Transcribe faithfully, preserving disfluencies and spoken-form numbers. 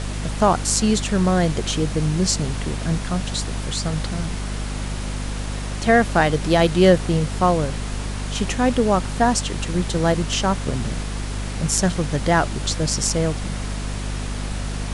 The thought seized her mind that she had been listening to it unconsciously for some time. Terrified at the idea of being followed, she tried to walk faster to reach a lighted shop window and settle the doubt which thus assailed her.